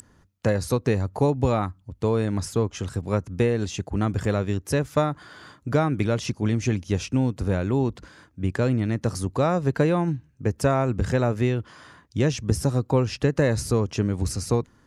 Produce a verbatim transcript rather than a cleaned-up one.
טייסות הקוברה, אותו מסוק של חברת בל שכונה בחיל האוויר צפה, גם בגלל שיקולים של התיישנות ועלות, בעיקר ענייני תחזוקה, וכיום בצה"ל, בחיל האוויר, יש בסך הכל שתי טייסות שמבוססות